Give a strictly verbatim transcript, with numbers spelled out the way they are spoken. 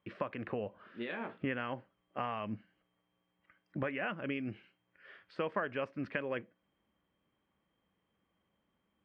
fucking cool. Yeah. You know? Um, but yeah, I mean, so far Justin's kind of like